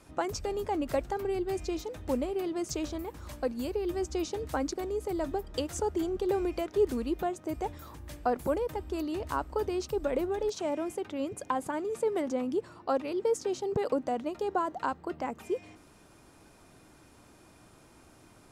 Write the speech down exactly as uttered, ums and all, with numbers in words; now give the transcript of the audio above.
पंचगनी का निकटतम railway station Pune railway station है और ये रेलवे स्टेशन पंचगनी से लगभग एक सौ तीन किलोमीटर की दूरी पर स्थित है और पुणे तक के लिए आपको देश के बड़े बड़े शहरों से ट्रेन आसानी से मिल जाएंगी और रेलवे स्टेशन पे उतरने के बाद आपको टैक्सी